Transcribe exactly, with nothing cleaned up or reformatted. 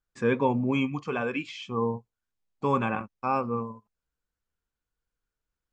Se ve como muy, mucho ladrillo, todo naranjado.